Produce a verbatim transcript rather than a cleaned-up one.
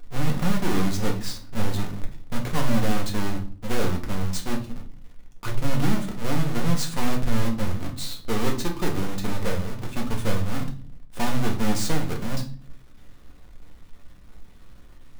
When an idea is this, as I'm coming down to very plain speaking, I can give one of these five pound notes, or its equivalent in gold, if you prefer that, five of these sovereigns,